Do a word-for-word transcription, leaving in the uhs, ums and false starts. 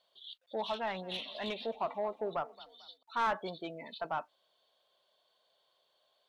กูเข้าใจจริงอันนี้กูขอโทษกูแบบพลาดจริงๆอ่ะแต่แบบ